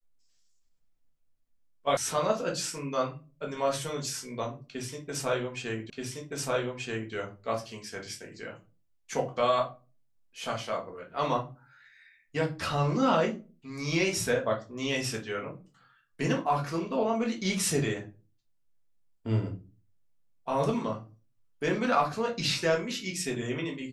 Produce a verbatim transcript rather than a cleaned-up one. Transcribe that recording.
Bak sanat açısından, animasyon açısından kesinlikle saygım şeye gidiyor. Kesinlikle saygım şeye gidiyor. God King serisine gidiyor. Çok daha şaşalı böyle. Ama ya Kanlı Ay niyeyse, bak niyeyse diyorum. Benim aklımda olan böyle ilk seri. Hmm. Anladın mı? Benim böyle aklıma işlenmiş ilk seri. Eminim